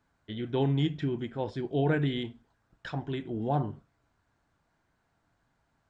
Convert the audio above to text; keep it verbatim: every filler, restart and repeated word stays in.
You don't need to because you already complete one.